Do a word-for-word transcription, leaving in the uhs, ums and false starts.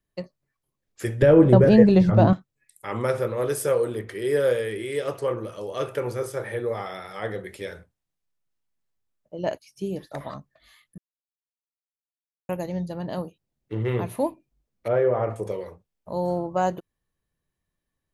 في الدولي طب بقى يعني انجلش عم بقى. عامة انا لسه هقول لك ايه ايه اطول او اكتر مسلسل حلو ع- عجبك يعني. لا كتير طبعا. اتفرج عليه من زمان قوي. امم عارفه. ايوه عارفه طبعا. وبعد